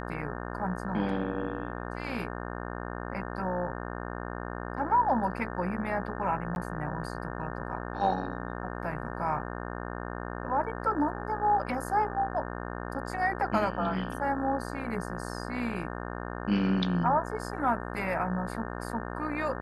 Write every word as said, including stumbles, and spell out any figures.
っていう感じのもし、えっと、卵も結構有名なところありますね、美味しいところとかあったりとか、割と何でも、野菜も土地が豊かだから野菜も美味しいですし、淡路島ってあの食、食業